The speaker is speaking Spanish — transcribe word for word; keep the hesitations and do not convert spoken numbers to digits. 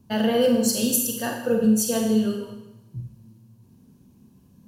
La Red Museística Provincial de Lugo.